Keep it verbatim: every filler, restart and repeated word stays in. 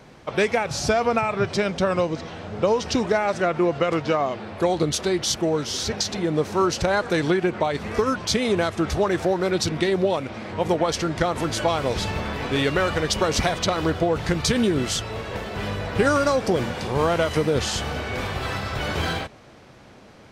They got seven out of the ten turnovers. Those two guys got to do a better job. Golden State scores sixty in the first half. They lead it by thirteen after twenty-four minutes in game one of the Western Conference Finals. The American Express halftime report continues here in Oakland right after this.